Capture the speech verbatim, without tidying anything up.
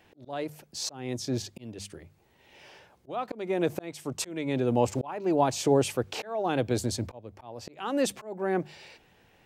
life sciences industry. Welcome again, and thanks for tuning into the most widely watched source for Carolina business and public policy. On this program,